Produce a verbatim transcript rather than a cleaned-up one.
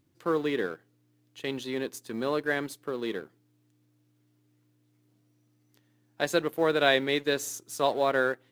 per liter. Change the units to milligrams per liter. I said before that I made this saltwater